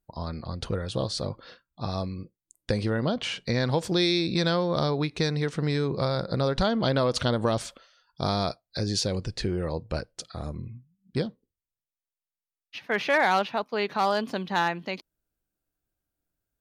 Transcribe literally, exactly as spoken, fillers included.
on on Twitter as well. So um, thank you very much, and hopefully you know uh, we can hear from you uh, another time. I know it's kind of rough, uh, as you said, with the two-year-old, but um, yeah. For sure, I'll hopefully call in sometime. Thanks.